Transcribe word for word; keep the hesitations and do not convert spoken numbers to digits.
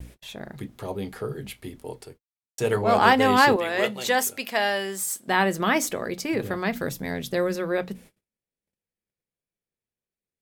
Sure. We'd probably encourage people to consider well, whether I know they should I would, be just to... because that is my story, too, yeah. from my first marriage. There was a rep-